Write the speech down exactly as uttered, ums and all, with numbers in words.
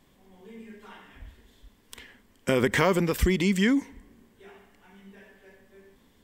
on a linear time axis. Uh, the curve in the three D view?